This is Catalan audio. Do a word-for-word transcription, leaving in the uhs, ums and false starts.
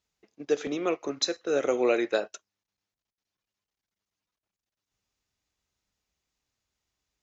Definim el concepte de regularitat.